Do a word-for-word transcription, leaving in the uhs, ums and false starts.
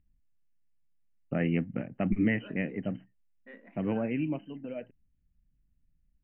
طيب طب ماشي، دلوقتي إيه طب احنا طب هو ايه احنا المطلوب دلوقتي؟